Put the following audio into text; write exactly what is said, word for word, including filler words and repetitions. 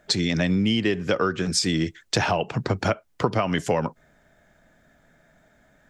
and I needed the urgency to help pro- propel me forward.